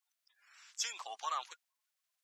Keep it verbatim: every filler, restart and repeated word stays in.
进口博览会